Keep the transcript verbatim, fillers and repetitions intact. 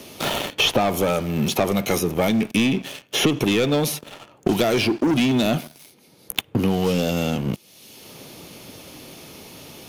estava, estava na casa de banho e, surpreendam-se, o gajo urina no, uh,